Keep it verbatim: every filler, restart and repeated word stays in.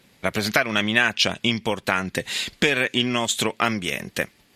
rappresentare una minaccia importante per il nostro ambiente.